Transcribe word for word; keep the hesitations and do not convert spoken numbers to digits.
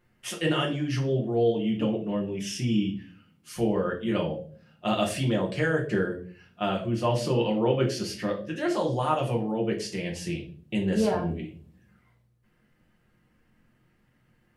an unusual role you don't normally see for, you know, a, a female character uh, who's also aerobics instructor. There's a lot of aerobics dancing in this yeah. movie.